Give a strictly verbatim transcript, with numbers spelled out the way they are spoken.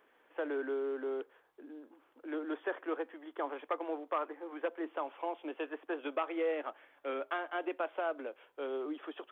ça le le le Le, le cercle républicain, enfin je ne sais pas comment vous parlez, vous appelez ça en France, mais cette espèce de barrière euh, indépassable, euh, où il faut surtout